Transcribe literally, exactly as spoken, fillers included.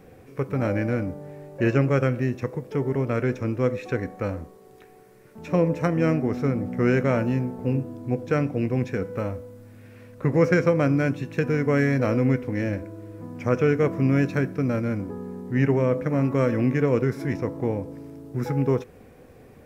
싶었던 아내는 예전과 달리 적극적으로 나를 전도하기 시작했다. 처음 참여한 곳은 교회가 아닌 공, 목장 공동체였다. 그곳에서 만난 지체들과의 나눔을 통해 좌절과 분노에 차있던 나는 위로와 평안과 용기를 얻을 수 있었고 웃음도